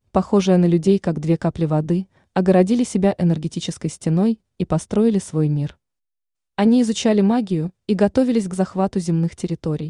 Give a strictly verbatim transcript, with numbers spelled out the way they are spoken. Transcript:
похожие на людей как две капли воды, огородили себя энергетической стеной и построили свой мир. Они изучали магию и готовились к захвату земных территорий.